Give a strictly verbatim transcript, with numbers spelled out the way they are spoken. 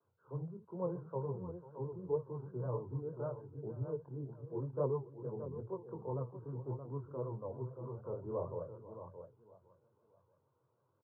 সঞ্জীব কুমারের স্মরণে প্রতি বছর সেরা অভিনেতা, অভিনেত্রী, পরিচালক এবং নেপথ্য কলাকুশলীকে পুরস্কার ও নগদ পুরস্কার দেওয়া হয়।